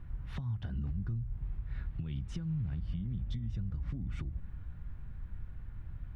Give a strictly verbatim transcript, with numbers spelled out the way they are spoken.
发展农耕，为江南鱼米之乡的富庶